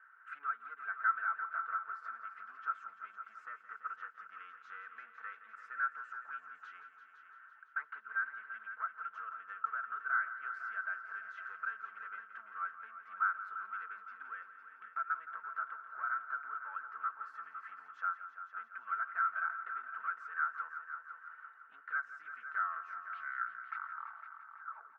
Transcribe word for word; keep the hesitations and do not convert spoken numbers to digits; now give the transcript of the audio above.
Fino a ieri la Camera ha votato la questione di fiducia su ventisette progetti di legge, mentre il Senato su quindici. Anche durante i primi quattro giorni del governo Draghi, ossia dal tredici febbraio duemilaventuno al venti marzo duemilaventidue, il Parlamento ha votato quarantadue volte una questione di fiducia, ventuno alla Camera e ventuno al Senato. In classifica su